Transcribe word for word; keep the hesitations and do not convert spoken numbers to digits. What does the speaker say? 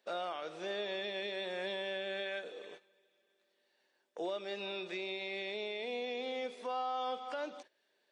أعذر ومن ذي فاقة